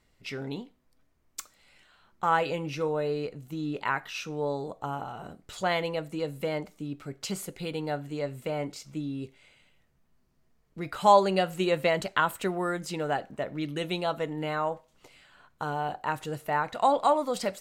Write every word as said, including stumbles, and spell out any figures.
journey. I enjoy the actual uh, planning of the event, the participating of the event, the recalling of the event afterwards, you know, that, that reliving of it now uh, after the fact. All, all of those types